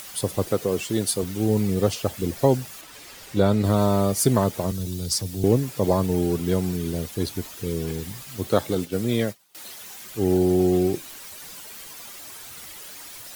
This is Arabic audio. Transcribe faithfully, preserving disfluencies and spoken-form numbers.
صفحة ثلاثة وعشرين صابون يرشح بالحب، لأنها سمعت عن الصابون طبعا، واليوم الفيسبوك متاح للجميع، و